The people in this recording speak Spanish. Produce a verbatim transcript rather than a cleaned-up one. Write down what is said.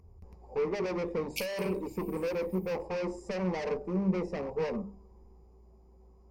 Juega de defensor y su primer equipo fue San Martín de San Juan.